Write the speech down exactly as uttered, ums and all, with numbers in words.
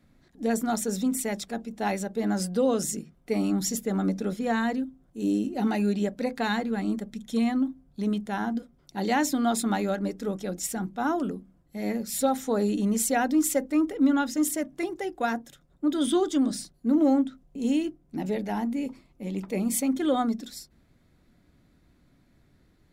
Das nossas vinte e sete capitais, apenas doze têm um sistema metroviário e a maioria precário, ainda pequeno, limitado. Aliás, o nosso maior metrô, que é o de São Paulo, é, só foi iniciado em setenta, mil novecentos e setenta e quatro, um dos últimos no mundo. E, na verdade, ele tem cem quilômetros.